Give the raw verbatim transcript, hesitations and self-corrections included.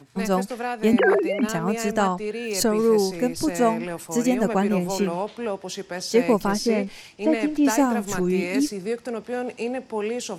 中研究想要知道收入跟不忠之间的关联性，结果发现，在经济上处于